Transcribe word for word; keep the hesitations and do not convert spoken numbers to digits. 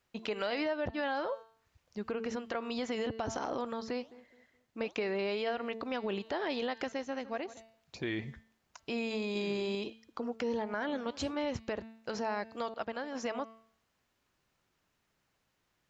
y que no debí de haber llorado. Yo creo que son traumillas ahí del pasado, no sé. Me quedé ahí a dormir con mi abuelita, ahí en la casa esa de Juárez. Sí. Y como que de la nada en la noche me desperté, o sea, no, apenas nos hacíamos